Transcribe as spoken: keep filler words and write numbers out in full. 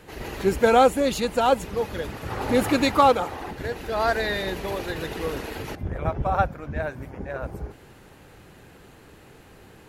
Și sperați să ieșiți azi? Nu cred. Știți cât e coada? Cred că are douăzeci de kilometri. E la patru de azi dimineață.